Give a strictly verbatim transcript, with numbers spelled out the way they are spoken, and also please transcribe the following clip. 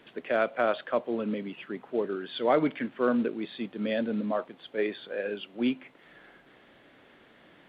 the past couple and maybe three quarters. So I would confirm that we see demand in the market space as weak.